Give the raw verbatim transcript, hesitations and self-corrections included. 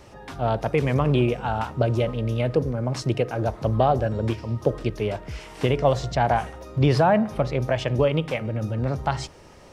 Uh, tapi memang di uh, bagian ininya tuh memang sedikit agak tebal dan lebih empuk gitu ya. Jadi kalau secara desain, first impression gue ini kayak bener-bener tas